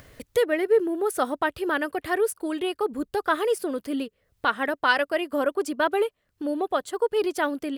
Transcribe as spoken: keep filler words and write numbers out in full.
ଯେତେବେଳେ ବି ମୁଁ ମୋ ସହପାଠୀମାନଙ୍କ ଠାରୁ ସ୍କୁଲରେ ଏକ ଭୂତ କାହାଣୀ ଶୁଣୁଥିଲି, ପାହାଡ଼ ପାର କରି ଘରକୁ ଯିବାବେଳେ ମୁଁ ମୋ ପଛକୁ ଫେରି ଚାହୁଁଥିଲି।